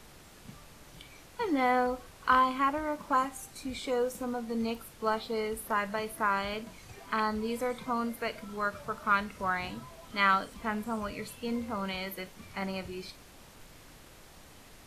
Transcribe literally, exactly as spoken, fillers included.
Hello, I had a request to show some of the N Y X blushes side by side, and these are tones that could work for contouring. Now, it depends on what your skin tone is, if any of these